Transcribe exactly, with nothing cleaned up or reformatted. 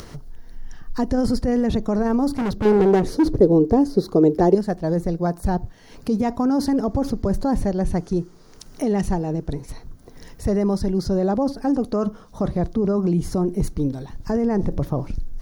A todos ustedes les recordamos que nos pueden mandar sus preguntas, sus comentarios a través del WhatsApp que ya conocen o, por supuesto, hacerlas aquí en la sala de prensa. Cedemos el uso de la voz al doctor Jorge Arturo Glisson Espíndola. Adelante, por favor.